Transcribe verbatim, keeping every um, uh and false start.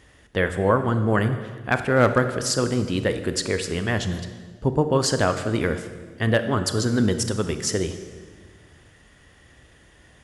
Therefore, one morning, after a breakfast so dainty that you could scarcely imagine it, Popopo set out for the earth, and at once was in the midst of a big city.